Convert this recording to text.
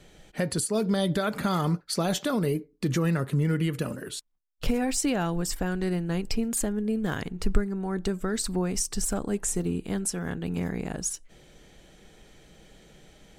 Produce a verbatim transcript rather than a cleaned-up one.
Head to slugmag.com slash donate to join our community of donors. K R C L was founded in nineteen seventy-nine to bring a more diverse voice to Salt Lake City and surrounding areas.